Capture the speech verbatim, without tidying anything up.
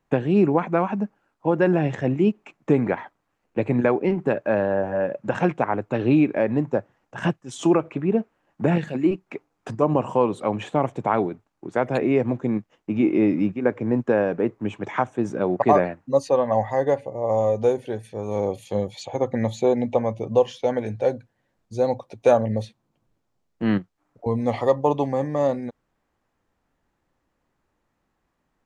تغيير واحده واحده هو ده اللي هيخليك تنجح. لكن لو انت آه، دخلت على التغيير ان انت خدت الصوره الكبيره، ده هيخليك تتدمر خالص او مش هتعرف تتعود، وساعتها ايه ممكن يجي يجي لك ان انت بقيت مش متحفز او كده عقد يعني. مثلا او حاجه، فده يفرق في في في صحتك النفسيه، ان انت ما تقدرش تعمل انتاج زي ما كنت بتعمل مثلا. امم. ومن الحاجات برضو مهمه